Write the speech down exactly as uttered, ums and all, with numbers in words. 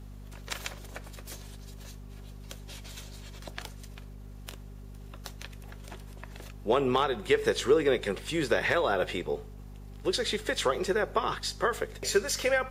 One modded gift that's really going to confuse the hell out of people. Looks like she fits right into that box. Perfect. So this came out